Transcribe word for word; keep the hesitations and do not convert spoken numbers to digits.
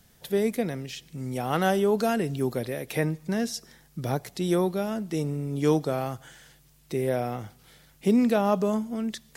Wege, nämlich Jnana Yoga, den Yoga der Erkenntnis, Bhakti Yoga, den Yoga der Hingabe und